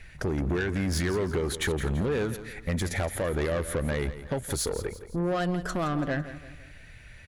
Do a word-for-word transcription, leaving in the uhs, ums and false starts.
where these zero ghost children live and just how far they are from a health facility. One kilometer.